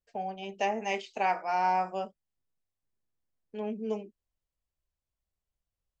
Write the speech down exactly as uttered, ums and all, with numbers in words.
Fone, a internet travava. Não, não,